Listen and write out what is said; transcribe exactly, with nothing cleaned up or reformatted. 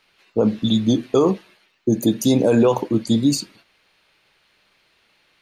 Rempli d'eau, le contient alors utilisé.